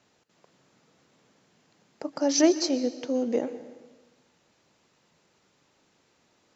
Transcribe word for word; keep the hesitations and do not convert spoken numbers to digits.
покажите ютубе